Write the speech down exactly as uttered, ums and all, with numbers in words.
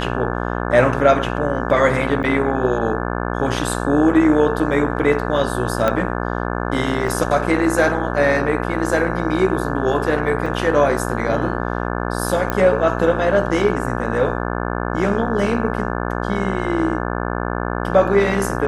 Tipo, era um que virava tipo um Power Ranger meio roxo escuro e o outro meio preto com azul, sabe? E só que eles eram é, meio que eles eram inimigos um do outro e eram meio que anti-heróis, tá ligado? Só que a, a trama era deles, entendeu? E eu não lembro que, que, que bagulho é esse, entendeu?